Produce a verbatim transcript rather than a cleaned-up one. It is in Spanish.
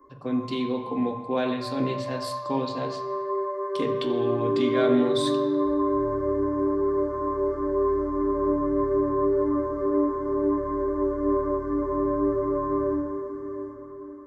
contigo, como cuáles son esas cosas que tú, digamos,